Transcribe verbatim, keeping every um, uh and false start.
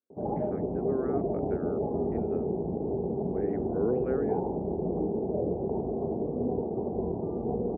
kind of around, but they're in the way rural area.